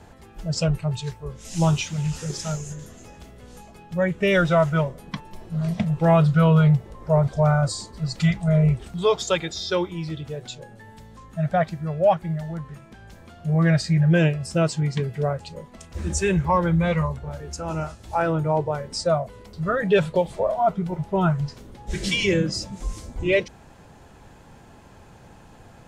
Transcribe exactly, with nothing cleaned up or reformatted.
My son comes here for lunch when he spends time with me. Right there is our building. Right? The Broad's building, Broad Class, this gateway. Looks like it's so easy to get to. And in fact, if you're walking, it would be. And we're going to see in a minute, it's not so easy to drive to. It's in Harmon Meadow, but it's on an island all by itself. It's very difficult for a lot of people to find. The key is the entrance.